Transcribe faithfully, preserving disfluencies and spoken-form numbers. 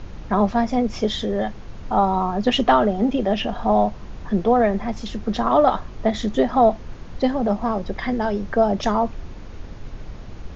然后发现其实呃就是到年底的时候，很多人他其实不招了，但是最后最后的话我就看到一个招